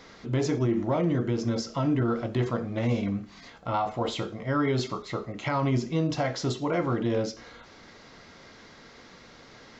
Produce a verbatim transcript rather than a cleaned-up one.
basically run your business under a different name uh, for certain areas, for certain counties in Texas, whatever it is.